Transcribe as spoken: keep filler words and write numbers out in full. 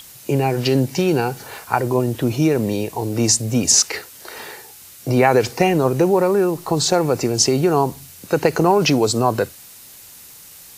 in Argentina are going to hear me on this disc. The other tenor, they were a little conservative and say, you know, the technology was not that